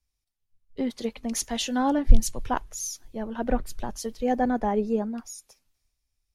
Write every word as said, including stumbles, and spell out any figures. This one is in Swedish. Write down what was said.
Utryckningspersonalen finns på plats. Jag vill ha brottsplatsutredarna där genast.